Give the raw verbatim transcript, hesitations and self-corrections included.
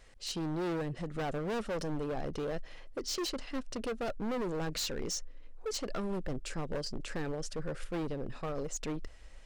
She knew, and had rather revelled in the idea, that she should have to give up many luxuries, which had only been troubles and trammels to her freedom in Harley Street.